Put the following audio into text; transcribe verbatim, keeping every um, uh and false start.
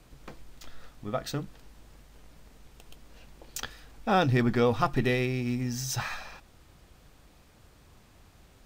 We'll be back soon. And here we go. Happy days.